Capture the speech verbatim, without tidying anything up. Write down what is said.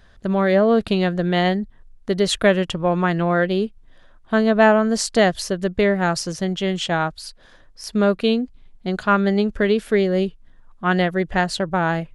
the more ill-looking of the men, the discreditable minority, hung about on the steps of the beer-houses and gin-shops, smoking and commenting pretty freely on every passer-by.